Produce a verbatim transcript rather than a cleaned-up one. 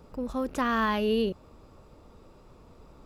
กูเข้าใจ